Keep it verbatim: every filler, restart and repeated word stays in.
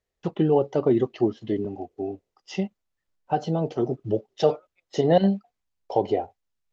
이쪽 길로 갔다가 이렇게 올 수도 있는 거고, 그치? 하지만 결국 목적지는 거기야.